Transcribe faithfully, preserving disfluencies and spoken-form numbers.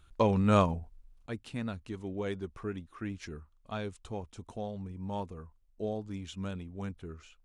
Oh no, I cannot give away the pretty creature I have taught to call me mother all these many winters.